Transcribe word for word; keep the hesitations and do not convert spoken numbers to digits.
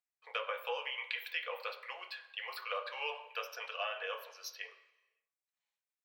und dabei vorwiegend giftig auf das Blut, die Muskulatur und das zentrale Nervensystem.